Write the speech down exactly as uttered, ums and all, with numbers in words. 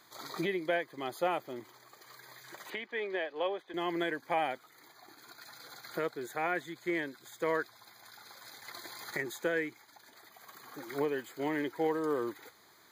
getting back to my siphon, keeping that lowest denominator pipe up as high as you can, start and stay, whether it's one and a quarter or